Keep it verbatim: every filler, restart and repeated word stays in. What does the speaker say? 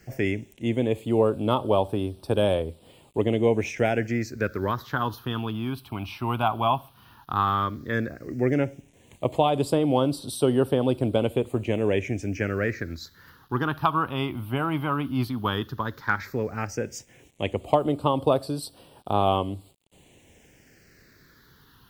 wealthy, even if you're not wealthy today. We're going to go over strategies that the Rothschilds family used to ensure that wealth, um, and we're going to apply the same ones so your family can benefit for generations and generations. We're going to cover a very, very easy way to buy cash flow assets like apartment complexes. Um,